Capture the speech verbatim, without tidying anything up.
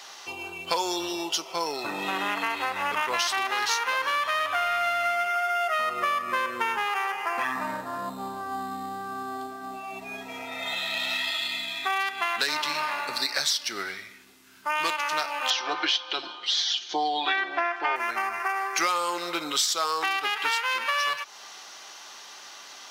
Pole to pole, across the wasteland. Lady of the estuary, mudflats, rubbish dumps, falling, falling, drowned in the sound of distant traffic.